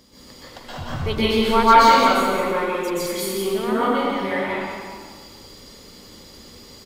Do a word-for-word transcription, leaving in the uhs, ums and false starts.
Thank you for watching. My name is Christine Norman.